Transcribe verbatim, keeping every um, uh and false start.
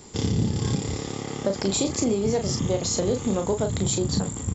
подключить телевизор. Сбер салют не могу подключиться.